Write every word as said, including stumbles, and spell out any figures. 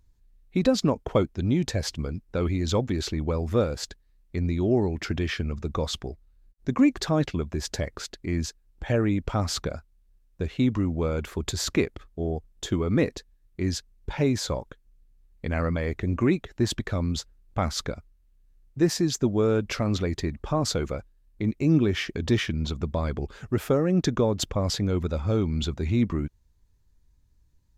He does not quote the New Testament, though he is obviously well versed in the oral tradition of the Gospel. The Greek title of this text is Peri Pascha. The Hebrew word for to skip or to omit is Pesach. In Aramaic and Greek, this becomes Pascha. This is the word translated Passover in English editions of the Bible, referring to God's passing over the homes of the Hebrews.